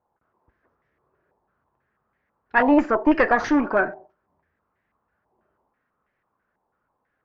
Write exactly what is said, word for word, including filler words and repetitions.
Алиса, ты какашулька.